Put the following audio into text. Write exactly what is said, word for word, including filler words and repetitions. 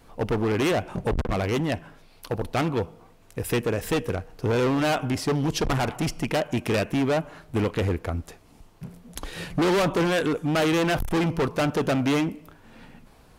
o por bulería, o por malagueña, o por tango, etcétera, etcétera. Entonces es una visión mucho más artística y creativa de lo que es el cante. Luego Antonio Mairena fue importante también